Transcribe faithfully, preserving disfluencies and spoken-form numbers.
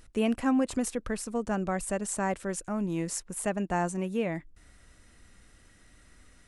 The income which Mister Percival Dunbar set aside for his own use was seven thousand a year.